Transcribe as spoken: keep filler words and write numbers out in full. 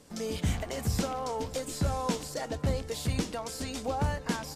Me, and it's so, it's so sad to think that she don't see what I see.